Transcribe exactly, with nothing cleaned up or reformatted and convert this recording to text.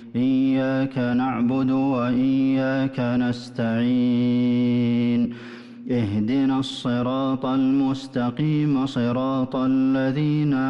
إياك نعبد وإياك نستعين اهدنا الصراط المستقيم صراط الذين